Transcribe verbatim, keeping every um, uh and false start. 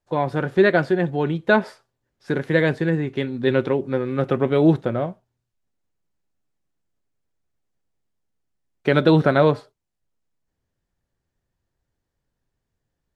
Cuando se refiere a canciones bonitas, se refiere a canciones de, que, de nuestro, de nuestro propio gusto, ¿no? Que no te gustan a vos.